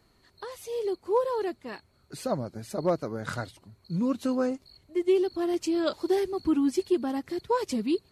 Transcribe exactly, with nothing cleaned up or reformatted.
اسی له کور ورکه. سمه ده، سبا ته به خرج کوم. نور څه وای؟ د دې لپاره چې خدای مو په روزي کې برکت واچوي